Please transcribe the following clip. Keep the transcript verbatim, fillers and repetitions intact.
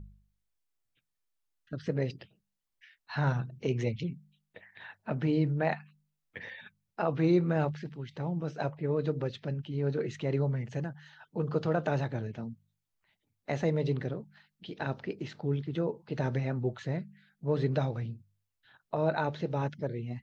सबसे बेस्ट। हाँ exactly exactly. अभी मैं अभी मैं आपसे पूछता हूँ, बस आपके वो जो बचपन की वो जो स्कैरी मोमेंट्स है ना, उनको थोड़ा ताजा कर देता हूँ। ऐसा इमेजिन करो कि आपके स्कूल की जो किताबें हैं, बुक्स हैं, वो जिंदा हो गई और आपसे बात कर रही हैं।